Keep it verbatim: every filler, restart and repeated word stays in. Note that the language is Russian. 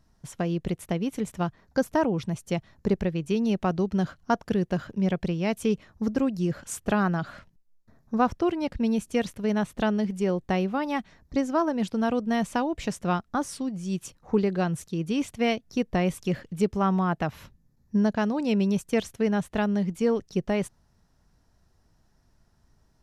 свои представительства к осторожности при проведении подобных открытых мероприятий в других странах. Во вторник Министерство иностранных дел Тайваня призвало международное сообщество осудить хулиганские действия китайских дипломатов. Накануне Министерство иностранных дел Китайского